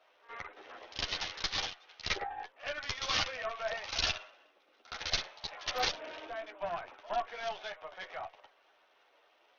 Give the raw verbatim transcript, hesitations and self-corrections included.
Enemy U A V overhead. Extraction standing by. Mark an L Z for pickup.